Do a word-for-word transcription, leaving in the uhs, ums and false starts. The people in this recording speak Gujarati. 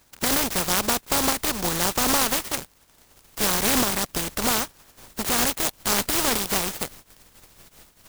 તેને જવાબ આપવા માટે બોલાવવામાં આવે છે ત્યારે મારા પેટમાં જાણે કે આંટી વળી જાય છે.